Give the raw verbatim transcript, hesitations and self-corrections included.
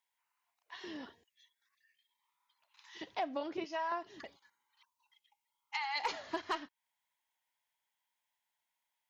É bom que já